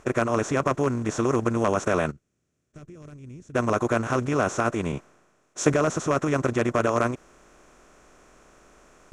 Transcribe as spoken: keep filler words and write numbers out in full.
dilakukan oleh siapapun di seluruh benua Wastelen. Tapi orang ini sedang melakukan hal gila saat ini. Segala sesuatu yang terjadi pada orang